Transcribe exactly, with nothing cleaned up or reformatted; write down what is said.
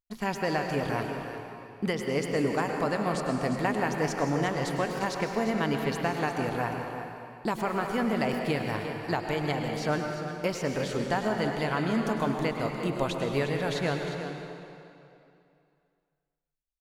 Fuerzas de la Tierra. Desde este lugar podemos contemplar las descomunales fuerzas que puede manifestar la Tierra. La formación de la izquierda, la Peña del Sol, es el resultado del plegamiento completo y posterior erosión